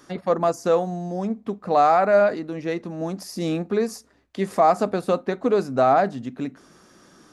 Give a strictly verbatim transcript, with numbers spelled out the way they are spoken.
informação muito clara e de um jeito muito simples que faça a pessoa ter curiosidade de clicar